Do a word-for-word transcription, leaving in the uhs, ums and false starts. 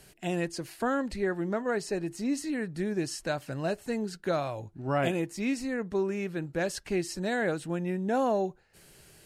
And it's affirmed here. Remember I said it's easier to do this stuff and let things go. Right. And it's easier to believe in best case scenarios when you know